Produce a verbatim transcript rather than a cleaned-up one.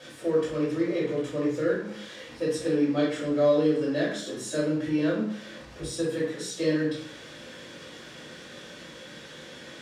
four twenty-three, April twenty-third. It's going to be Mike Tringali of the Next at seven p m Pacific Standard